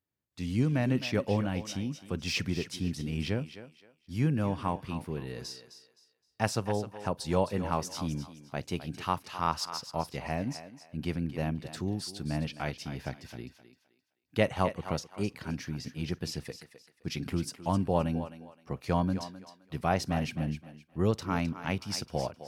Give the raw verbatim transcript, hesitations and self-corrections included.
Do you manage your own I T for distributed teams in Asia? You know how painful it is. Essavol helps your in-house team by taking tough tasks off their hands and giving them the tools to manage I T effectively. Get help across eight countries in Asia-Pacific, which includes onboarding, procurement, device management, real-time I T support,